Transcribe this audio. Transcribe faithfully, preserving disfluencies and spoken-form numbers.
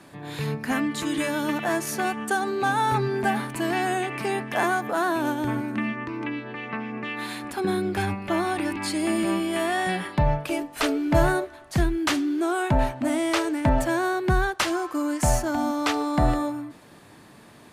감추려 애썼던 마음 다 들킬까봐 도망가 버렸지. yeah. 깊은 밤 잠든 널 내 안에 담아두고 있어.